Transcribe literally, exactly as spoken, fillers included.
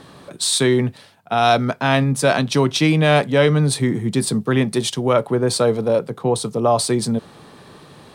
soon. Um, and uh, and Georgina Yeomans, who who did some brilliant digital work with us over the, the course of the last season.